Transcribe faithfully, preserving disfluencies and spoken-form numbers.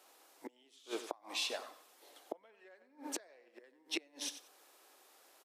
迷失方向。我们人在人间